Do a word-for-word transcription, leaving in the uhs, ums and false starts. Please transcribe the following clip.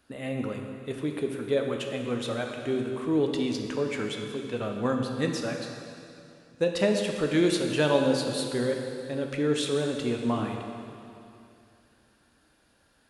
Angling. If we could forget which anglers are apt to do the cruelties and tortures inflicted on worms and insects, that tends to produce a gentleness of spirit and a pure serenity of mind.